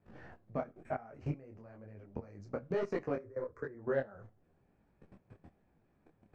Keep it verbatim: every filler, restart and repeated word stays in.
but uh, he made laminated blades. But basically, they were pretty rare.